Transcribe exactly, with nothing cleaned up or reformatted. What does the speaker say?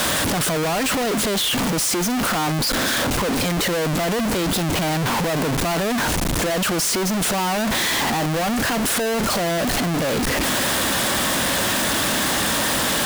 Stuff a large whitefish with seasoned crumbs, put into a buttered baking pan, rub with butter, dredge with seasoned flour, add one cupful of claret, and bake.